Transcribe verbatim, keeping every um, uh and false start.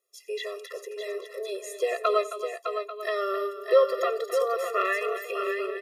zvířátka, takže úplně jistě, ale, ale uh, bylo to tam docela fajn.